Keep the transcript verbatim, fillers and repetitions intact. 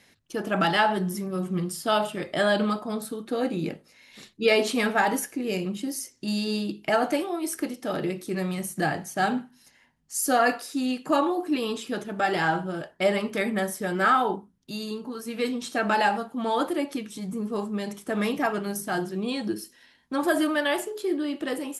que eu trabalhava, de desenvolvimento de software, ela era uma consultoria. E aí tinha vários clientes e ela tem um escritório aqui na minha cidade, sabe? Só que como o cliente que eu trabalhava era internacional e inclusive a gente trabalhava com uma outra equipe de desenvolvimento que também estava nos Estados Unidos, não fazia o menor sentido ir presencial.